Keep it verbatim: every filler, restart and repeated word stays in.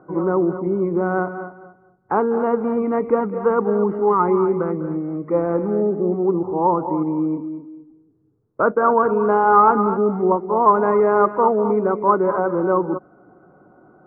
وَأَرْسَلْنَا فِيهَا الَّذِينَ كَذَّبُوا شُعَيْبًا كَانُوا هُمُ الْخَاسِرِينَ فَتَوَلَّى عَنْهُمْ وَقَالَ يَا قَوْمِ لَقَدْ أَبْلَغْتُ